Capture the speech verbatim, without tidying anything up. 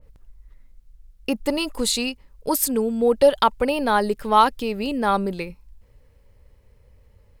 ਇਤਨੀ ਖੁਸ਼ੀ ਉਸ ਨੂੰ ਮੋਟਰ ਆਪਣੇ ਨਾਂ ਲਿਖਵਾ ਕੇ ਵੀ ਨਾ ਮਿਲੇ.